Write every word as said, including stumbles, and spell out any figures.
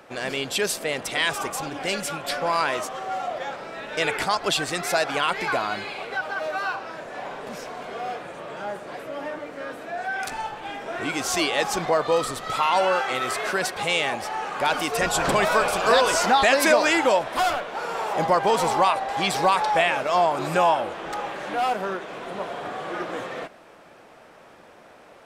I mean, just fantastic. Some of the things he tries and accomplishes inside the octagon. You can see Edson Barboza's power and his crisp hands got the attention of Tony Ferguson early. That's, not That's illegal. And Barboza's rocked. He's rocked bad. Oh, no. Not hurt.